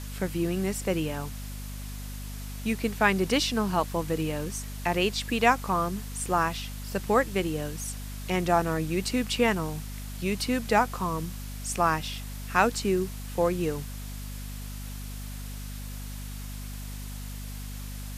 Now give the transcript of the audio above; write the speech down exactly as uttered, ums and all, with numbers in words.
for viewing this video. You can find additional helpful videos at h p dot com slash support videos and on our YouTube channel, youtube dot com slash how to for you.